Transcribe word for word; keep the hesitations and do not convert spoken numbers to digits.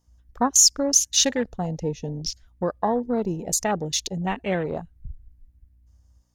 Prosperous sugar plantations were already established in that area.